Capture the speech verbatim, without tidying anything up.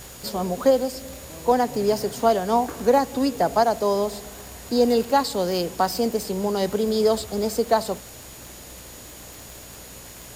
son mujeres, con actividad sexual o no, gratuita para todos, y en el caso de pacientes inmunodeprimidos, en ese caso